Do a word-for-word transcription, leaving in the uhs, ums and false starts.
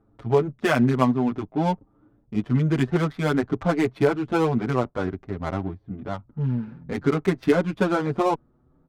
두 번째 안내 방송을 듣고 이 주민들이 새벽 시간에 급하게 지하 주차장으로 내려갔다 이렇게 말하고 있습니다. 음. 네, 그렇게 지하 주차장에서